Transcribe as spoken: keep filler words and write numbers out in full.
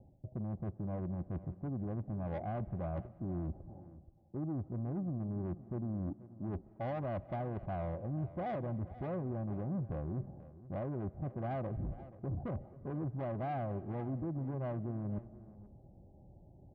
That's an interesting argument for City. The other thing I will add to that is it is amazing to me that City, with all that firepower, and you saw it on display on the Wednesdays, right, where they took it out. It was like, all right, well, we didn't win our game